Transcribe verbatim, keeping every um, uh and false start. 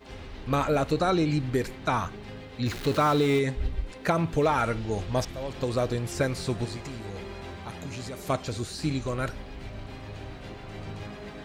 ma la totale libertà, il totale campo largo, ma stavolta usato in senso positivo, a cui ci si affaccia su Silicon Arcade